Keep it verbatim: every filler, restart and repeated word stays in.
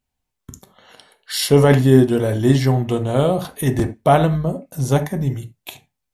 Chevalier de la Légion d'honneur et des Palmes académiques.